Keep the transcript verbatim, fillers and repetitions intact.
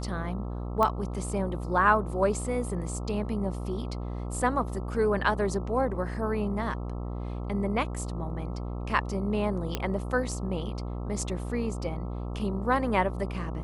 time, what with the sound of loud voices and the stamping of feet, some of the crew and others aboard were hurrying up. And the next moment, Captain Manley and the first mate, Mister Freesden, came running out of the cabin.